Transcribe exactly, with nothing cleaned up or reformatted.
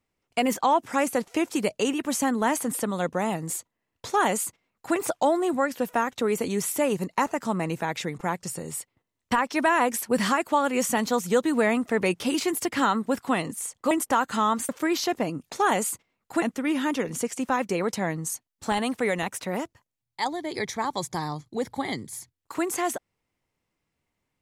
And is all priced at fifty to eighty percent less than similar brands. Plus, Quince only works with factories that use safe and ethical manufacturing practices. Pack your bags with high-quality essentials you'll be wearing for vacations to come with Quince. Quince dot com for free shipping. Plus, Quince three sixty-five day returns. Planning for your next trip? Elevate your travel style with Quince. Quince has